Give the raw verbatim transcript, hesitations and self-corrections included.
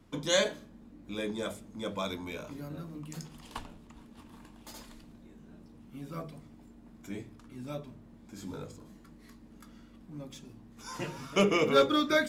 Oke, lenya nyabarimea. Exato. Τι? Υδάτο. Τι σημαίνει αυτό? Δεν ξέρω.